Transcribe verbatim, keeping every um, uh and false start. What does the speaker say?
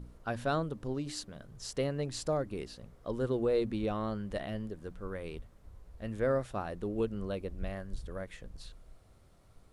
I found a policeman standing stargazing a little way beyond the end of the parade, and verified the wooden-legged man's directions.